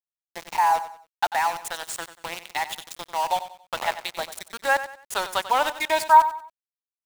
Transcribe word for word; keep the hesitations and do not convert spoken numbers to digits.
they have a balance in a certain way can actually feel normal, but have to be like super good. So it's like one of the few days wrong.